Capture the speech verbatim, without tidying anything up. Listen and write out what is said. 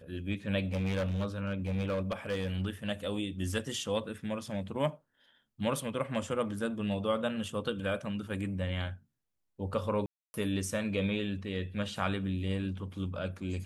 البيوت هناك جميلة، المناظر هناك جميلة، والبحر نضيف هناك قوي، بالذات الشواطئ في مرسى مطروح. مرسى مطروح مشهورة بالذات بالموضوع ده، إن الشواطئ بتاعتها نضيفة جدا يعني. وكخروج اللسان جميل، ت- تمشي عليه بالليل، تطلب أكل